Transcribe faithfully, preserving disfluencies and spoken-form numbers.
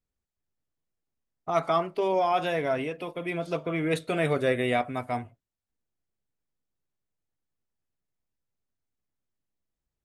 हाँ, काम तो आ जाएगा ये तो, कभी मतलब कभी वेस्ट तो नहीं हो जाएगा ये अपना काम।